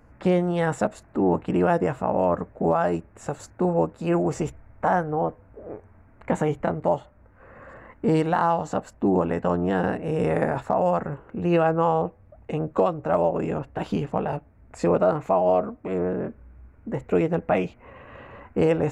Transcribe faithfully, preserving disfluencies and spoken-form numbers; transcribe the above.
Kenia se abstuvo, Kiribati a favor, Kuwait se abstuvo, Kirguistán, ¿no? Kazajistán dos, eh, Laos se abstuvo, Letonia eh, a favor, Líbano en contra, obvio, está Hezbollah, si votan a favor, eh, destruyen el país. El